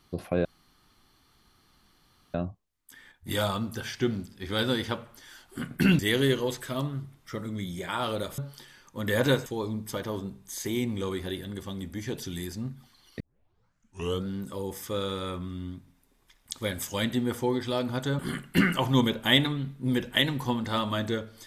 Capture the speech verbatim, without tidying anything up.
so feiern. Ja. Ja, das stimmt. Ich weiß noch, ich habe eine Serie rauskam, schon irgendwie Jahre davor. Und der hat das vor zweitausendzehn, glaube ich, hatte ich angefangen, die Bücher zu lesen. Ähm, auf ähm, war ein Freund, den mir vorgeschlagen hatte, auch nur mit einem, mit einem Kommentar meinte,